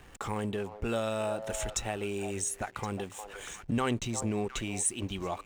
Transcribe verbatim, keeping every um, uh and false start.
kind of Blur, the Fratellis, that kind of nineties, noughties indie rock.